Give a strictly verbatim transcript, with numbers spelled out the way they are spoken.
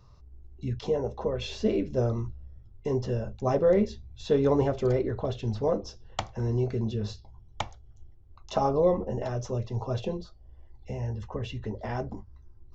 You can, of course, save them into libraries, so you only have to write your questions once, and then you can just toggle them and add selecting questions. And of course, you can add